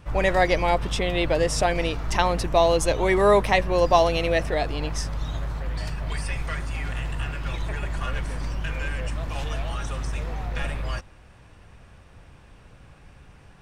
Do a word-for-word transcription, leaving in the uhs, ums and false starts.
Whenever I get my opportunity, but there's so many talented bowlers that we were all capable of bowling anywhere throughout the innings. We've seen both you and Annabelle really kind of emerge bowling-wise, obviously batting-wise.